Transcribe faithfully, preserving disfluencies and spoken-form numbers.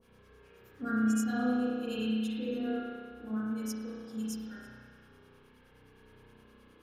Vermicelli a trio or his cookies perfect.